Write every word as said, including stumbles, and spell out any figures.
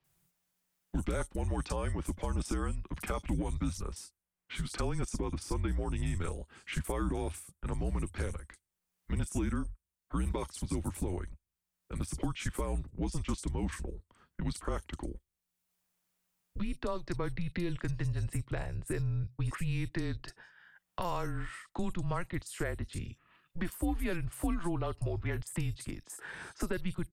We're back one more time with Aparna Saran of Capital One Business. She was telling us about a Sunday morning email she fired off in a moment of panic. Minutes later, her inbox was overflowing, and the support she found wasn't just emotional, it was practical. We talked about detailed contingency plans, and we created our go-to-market strategy. Before we are in full rollout mode, we had stage gates so that we could